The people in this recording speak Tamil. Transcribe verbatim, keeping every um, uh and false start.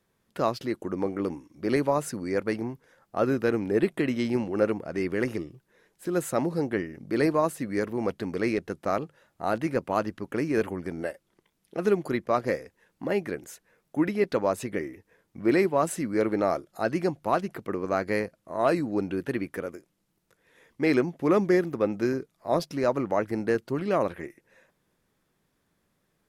ஆஸ்திரேலிய குடும்பங்களும் விலைவாசி உயர்வையும் அது தரும் நெருக்கடியையும் உணரும் அதே வேளையில் சில சமூகங்கள் விலைவாசி உயர்வு மற்றும் விலையேற்றத்தால் அதிக பாதிப்புகளை எதிர்கொள்கின்றன. அதிலும் குறிப்பாக மைக்ரன்ஸ் குடியேற்றவாசிகள் விலைவாசி உயர்வினால் அதிகம் பாதிக்கப்படுவதாக ஆய்வு ஒன்று தெரிவிக்கிறது. மேலும் புலம்பெயர்ந்து வந்து ஆஸ்திரேலியாவில் வாழ்கின்ற தொழிலாளர்கள்